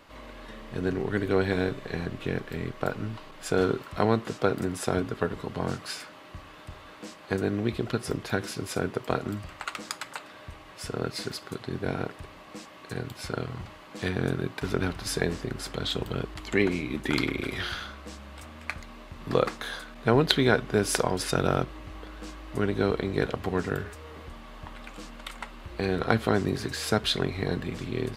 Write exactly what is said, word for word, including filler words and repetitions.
And then we're going to go ahead and get a button. So I want the button inside the vertical box. And then we can put some text inside the button. So let's just put, do that. And so, and it doesn't have to say anything special, but three D look. Now once we got this all set up, we're going to go and get a border. And I find these exceptionally handy to use.